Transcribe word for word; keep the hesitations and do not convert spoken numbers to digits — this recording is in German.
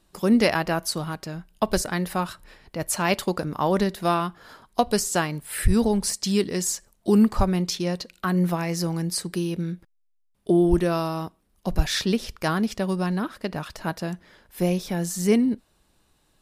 Gründe er dazu hatte, ob es einfach der Zeitdruck im Audit war, ob es sein Führungsstil ist, unkommentiert Anweisungen zu geben, oder ob er schlicht gar nicht darüber nachgedacht hatte, welcher Sinn